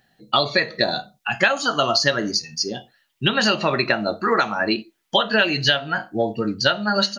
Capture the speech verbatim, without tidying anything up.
El fet que, a causa de la seva llicència, només el fabricant del programari pot realitzar-ne o autoritzar-ne les